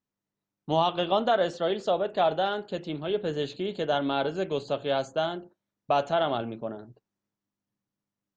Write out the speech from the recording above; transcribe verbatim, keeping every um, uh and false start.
محققان در اسرائیل ثابت کردند که تیم‌های پزشکی که در معرض گستاخی هستند بدتر عمل می‌کنند.